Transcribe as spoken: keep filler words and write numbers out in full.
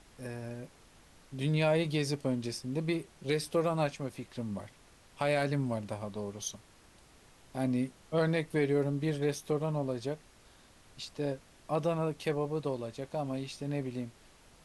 e, dünyayı gezip öncesinde bir restoran açma fikrim var. Hayalim var daha doğrusu. Hani örnek veriyorum, bir restoran olacak. İşte Adana kebabı da olacak ama işte ne bileyim